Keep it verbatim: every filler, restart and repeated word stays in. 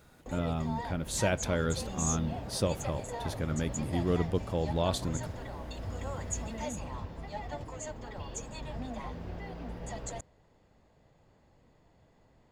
um, kind of satirist on self-help, just kind of making. He wrote a book called Lost in the.